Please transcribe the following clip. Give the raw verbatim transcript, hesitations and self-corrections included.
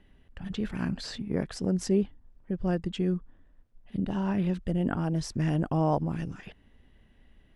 Twenty francs, your excellency, replied the Jew, and I have been an honest man all my life.